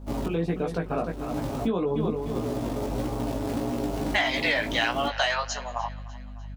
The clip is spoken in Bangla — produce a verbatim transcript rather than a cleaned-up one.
আসলে সেই কাজটা খারাপ। কি বলবো বন্ধু? হ্যাঁ এটাই আর কি, আমারও তাই হচ্ছে মনে হয়।